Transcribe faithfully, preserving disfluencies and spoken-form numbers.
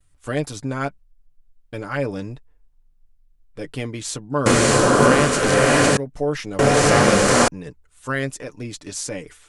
France is not an island that can be submerged. France is an integral portion of a solid continent. France, at least, is safe.